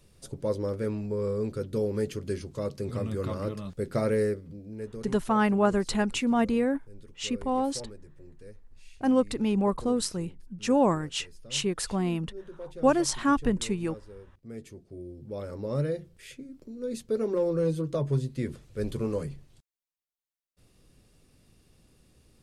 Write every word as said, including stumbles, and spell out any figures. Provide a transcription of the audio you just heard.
Cu Paz mai avem încă două meciuri de jucat în campionat, pe care ne dorim. Did the fine weather tempt you, my dear? She paused and looked at me more closely. George, she exclaimed, what has happened to you? Meciul cu Baia Mare și noi sperăm la un rezultat pozitiv pentru noi.